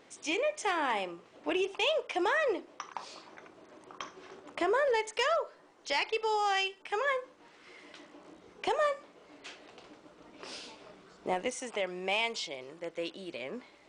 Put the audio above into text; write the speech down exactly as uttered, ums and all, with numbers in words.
It's dinner time. What do you think? Come on. Come on, let's go. Jackie boy, come on. Come on. Now this is their mansion that they eat in.